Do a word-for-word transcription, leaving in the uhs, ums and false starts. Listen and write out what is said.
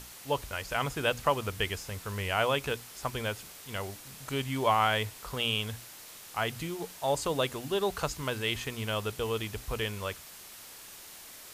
look nice. Honestly, that's probably the biggest thing for me. I like a, something that's, you know, good U I, clean. I do also like a little customization, you know, the ability to put in like